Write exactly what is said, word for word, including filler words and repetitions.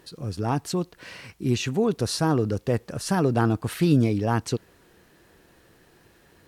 az látszott, és volt a szálloda tett, a szállodának a fényei látszott.